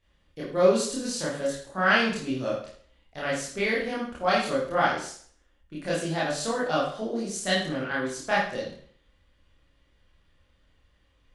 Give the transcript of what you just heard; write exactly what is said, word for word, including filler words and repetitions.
It rose to the surface, crying to be hooked, and I spared him twice or thrice, because he had a sort of holy sentiment I respected.